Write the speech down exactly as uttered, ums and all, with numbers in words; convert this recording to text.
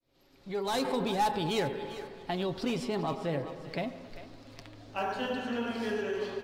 Your life will be happy here, and you'll please Him up there. Okay?